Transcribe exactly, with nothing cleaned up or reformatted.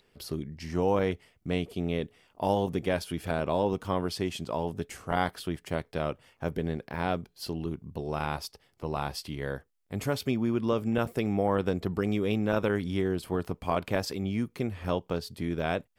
absolute joy making it. All of the guests we've had, all of the conversations, all of the tracks we've checked out have been an absolute blast the last year. And trust me, we would love nothing more than to bring you another year's worth of podcasts, and you can help us do that